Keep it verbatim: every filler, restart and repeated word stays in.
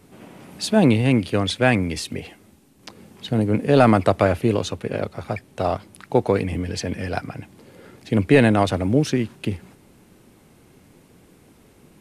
Swangi-henki on swangismi. Se on niin kuin elämäntapa ja filosofia, joka kattaa koko inhimillisen elämän. Siinä on pienenä osana musiikki,